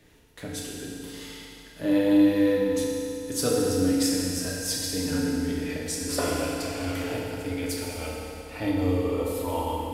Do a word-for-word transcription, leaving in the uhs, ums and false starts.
kind of stupid. And it certainly doesn't make sense at sixteen hundred megahertz. And so that, uh, I think it's kind of a hangover from